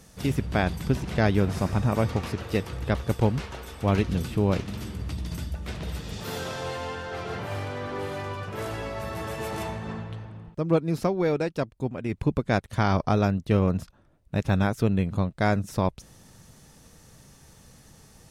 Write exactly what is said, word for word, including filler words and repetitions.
ที่สิบแปดพฤศจิกายนสองพันห้าร้อยหกสิบเจ็ดกับกระผมวาริศหนึ่งช่วยตำรวจนิวเซาท์เวลส์ได้จับกุมอดีตผู้ประกาศข่าวอาลันโจนส์ในฐานะส่วนหนึ่งของการสอบ